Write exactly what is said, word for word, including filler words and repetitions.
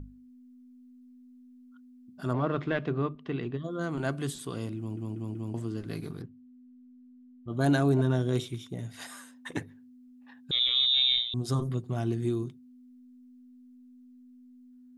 انا مره طلعت جاوبت الاجابه من قبل السؤال من من من من حافظ الاجابات. ببان قوي ان انا غاشش يعني. مظبط مع اللي بيقول.